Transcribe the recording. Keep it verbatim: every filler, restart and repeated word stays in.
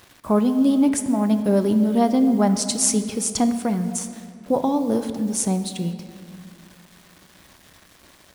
Accordingly, next morning early, Nur ad-Din went to seek his ten friends, who all lived in the same street.